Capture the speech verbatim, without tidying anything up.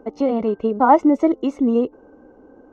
बच्चे रह रहे थे। खास नस्ल इसलिए